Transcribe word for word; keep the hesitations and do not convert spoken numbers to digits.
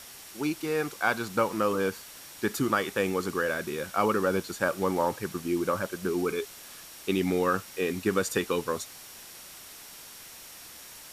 weekends. I just don't know if the two night thing was a great idea. I would have rather just had one long pay per view. We don't have to deal with it anymore, and give us TakeOver on